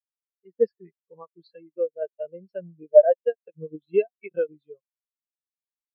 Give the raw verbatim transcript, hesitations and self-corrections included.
És descrit com a posseïdor de talents en lideratge, tecnologia i religió.